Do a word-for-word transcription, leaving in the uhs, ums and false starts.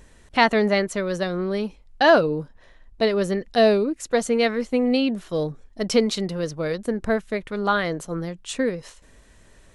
Catherine's answer was only, "Oh," but it was an "oh" expressing everything needful, attention to his words and perfect reliance on their truth.